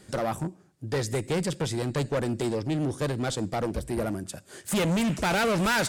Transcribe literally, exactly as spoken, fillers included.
trabajo. Desde que ella es presidenta hay cuarenta y dos mil mujeres más en paro en Castilla-La Mancha. cien mil parados más